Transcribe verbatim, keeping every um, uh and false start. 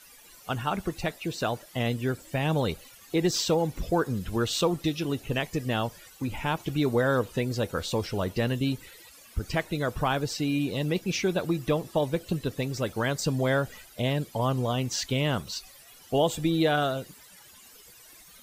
on how to protect yourself and your family. It is so important. We're so digitally connected now. We have to be aware of things like our social identity, protecting our privacy, and making sure that we don't fall victim to things like ransomware and online scams. We'll also be uh,